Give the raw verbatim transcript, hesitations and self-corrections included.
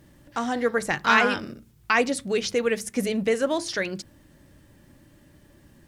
A hundred percent. I I just wish they would have, because invisible string